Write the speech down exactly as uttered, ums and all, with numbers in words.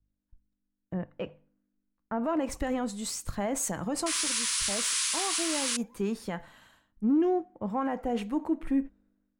euh, avoir l'expérience du stress, ressentir du stress, en réalité, nous rend la tâche beaucoup plus